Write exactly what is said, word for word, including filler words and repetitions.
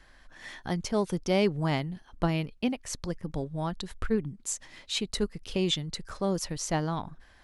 until the day when, by an inexplicable want of prudence, she took occasion to close her salon.